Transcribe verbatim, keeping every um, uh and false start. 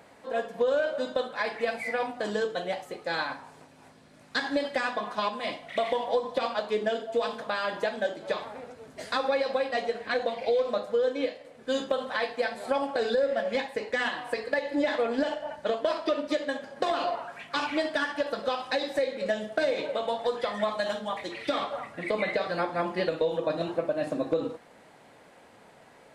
Rồi vớ cứ bưng ai tiếng sông từ lơ bần nhẹ xịt cả ăn miên ca bằng khóm này bà bông ôn trong ở kia nơi choan ba chẳng nơi thì chọn ao quay ao quay đại diện hai bông ôn mà vớ nè cứ bưng ai tiếng sông từ lơ bần nhẹ xịt cả xịt đây nhẹ rồi lật rồi bóc chôn chết nâng toàn ăn miên ca kia từng con ấy xây bị nâng tê bà bông ôn trong ngoan này nâng ngoan thì chọn tôi mà cho cho nó năm kia đồng bông rồi bà nhâm cái bên này sầm cưng